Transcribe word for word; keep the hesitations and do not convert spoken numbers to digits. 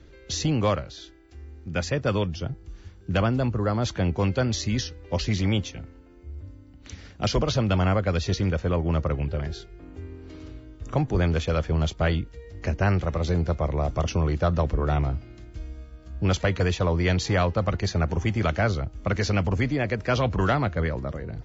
cinc hores, de set a dotze, davant d'en programes que en compten sis o sis i mitja. A sobre se'm demanava que deixéssim de fer alguna pregunta més. Com podem deixar de fer un espai que tant representa per la personalitat del programa? Un espai que deixa l'audiència alta perquè se n'aprofiti la casa, perquè se n'aprofiti en aquest cas el programa que ve al darrere.